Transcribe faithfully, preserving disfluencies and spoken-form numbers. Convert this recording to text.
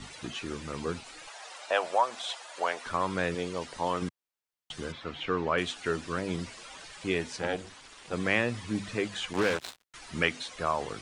that she remembered. At once, when commenting upon the business of Sir Leicester Grange, he had said, "The man who takes risks makes dollars."